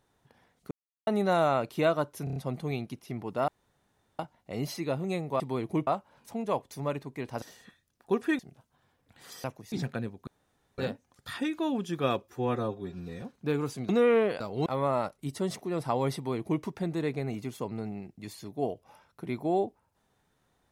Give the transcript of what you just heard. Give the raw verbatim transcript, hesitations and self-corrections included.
그 두산이나 기아 같은 전통의 인기팀보다 엔씨가 흥행과 십오일 골파 성적 두 마리 토끼를 다 골프 얘기입니다. 잡고 있습니다. 잠깐 해볼까요? 네. 타이거 우즈가 부활하고 있네요. 네, 그렇습니다. 오늘 아마 이천십구년 사월 십오일 골프 팬들에게는 잊을 수 없는 뉴스고, 그리고